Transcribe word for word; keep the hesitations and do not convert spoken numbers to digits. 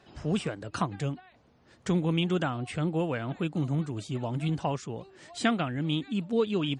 普选的抗争。中国民主党全国委员会共同主席王军涛说，香港人民一波又一